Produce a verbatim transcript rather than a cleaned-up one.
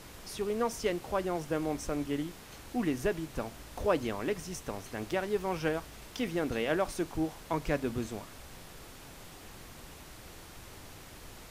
sur une ancienne croyance d'un monde Sangheili où les habitants croyaient en l'existence d'un guerrier vengeur qui viendrait à leur secours en cas de besoin.